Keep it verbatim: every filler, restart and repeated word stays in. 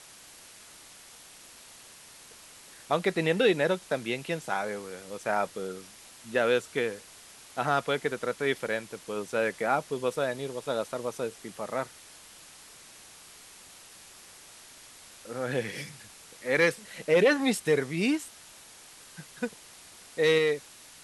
Aunque teniendo dinero también, quién sabe, güey. O sea, pues ya ves que, ajá, puede que te trate diferente, pues, o sea, de que, ah, pues vas a venir, vas a gastar, vas a despilfarrar. Ay, ¿Eres, eres míster Beast? Eh,